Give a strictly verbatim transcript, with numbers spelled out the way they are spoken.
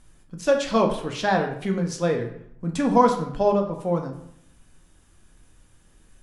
But such hopes were shattered a few minutes later when two horsemen pulled up before them.